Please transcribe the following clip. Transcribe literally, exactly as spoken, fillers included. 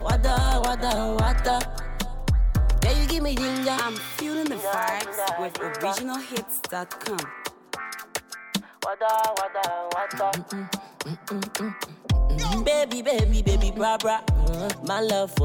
Wada, wada, wada. Yeah, you give me ginger. I'm feeling the vibes with original hits dot com. Wada, wada, wada. Mm-mm, mm-mm, mm-mm. Baby, baby, baby, bra, bra. Mm-hmm. My love for